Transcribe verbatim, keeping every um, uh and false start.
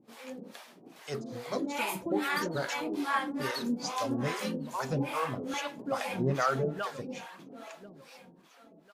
Its most important attraction is The Lady with an Ermine by Leonardo da Vinci.